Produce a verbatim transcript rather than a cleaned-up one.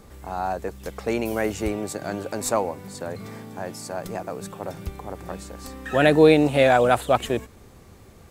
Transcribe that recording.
uh, the, the cleaning regimes and, and so on. So it's, uh, yeah, that was quite a, quite a process. When I go in here, I would have to actually